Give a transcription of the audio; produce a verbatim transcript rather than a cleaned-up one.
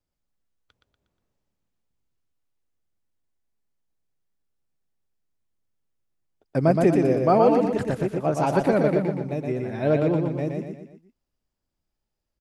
ما انت ما هو اللي انت اختفيتي خالص على فكره، انا بجيبهم من النادي هنا، يعني انا بجيبهم من النادي.